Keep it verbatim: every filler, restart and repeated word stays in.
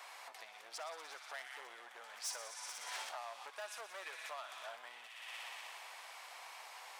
It was always a prank that we were doing, so, um, but that's what made it fun. I mean,